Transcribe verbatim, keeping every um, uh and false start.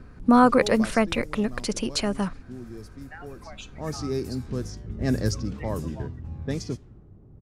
Margaret and Frederick looked at each other. R C A inputs and S D card reader. Thanks to